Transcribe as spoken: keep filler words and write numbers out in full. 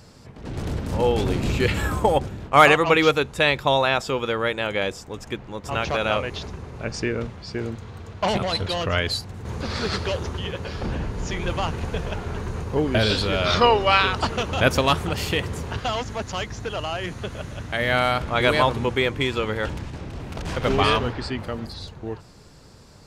Holy shit. All right, everybody with a tank, haul ass over there right now, guys. Let's get, let's I'm knock that damaged. out. I see them, see them. Oh Jesus my god. Christ. They've got you. Seen the back. Holy that shit. Is, uh, oh wow. That's a lot of shit. How's my tank still alive? I, uh, I got multiple B M Ps over here. I have a bomb. I can see coming to support.